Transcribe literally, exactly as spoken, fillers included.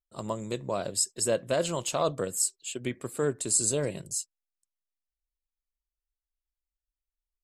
among midwives is that vaginal childbirths should be preferred to caesareans.